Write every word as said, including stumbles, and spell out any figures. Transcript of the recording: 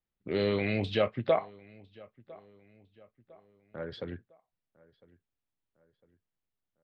Euh, on se dit à plus tard. Allez, salut.